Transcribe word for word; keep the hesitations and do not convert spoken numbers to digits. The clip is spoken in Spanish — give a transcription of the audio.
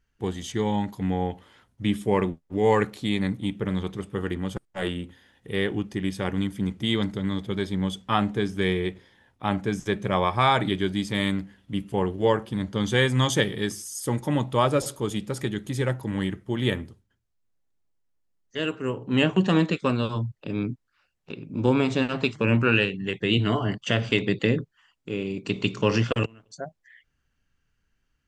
posición como before working, y, pero nosotros preferimos ahí eh, utilizar un infinitivo, entonces nosotros decimos antes de, antes de trabajar y ellos dicen before working, entonces no sé, es, son como todas las cositas que yo quisiera como ir puliendo. Claro, pero mira, justamente cuando em, eh, vos mencionaste que, por ejemplo, le, le pedís, ¿no? al chat G P T eh, que te corrija alguna cosa.